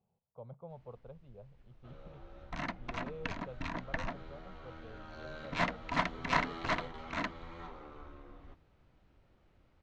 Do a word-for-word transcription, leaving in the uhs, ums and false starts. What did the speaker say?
comes como por tres días y, y es, o sea, son varias personas porque vives en, vives en